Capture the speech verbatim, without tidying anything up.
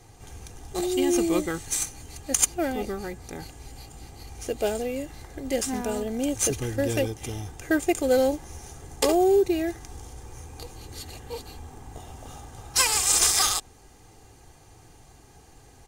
She has a booger. That's alright. Booger right there. Does it bother you? It doesn't no. bother me. It's a perfect, it, uh... perfect little... Oh dear.